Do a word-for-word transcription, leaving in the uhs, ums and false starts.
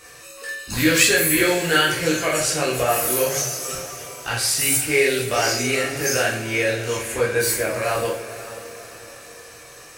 Dios envió un ángel para salvarlo, así que el valiente Daniel no fue desgarrado.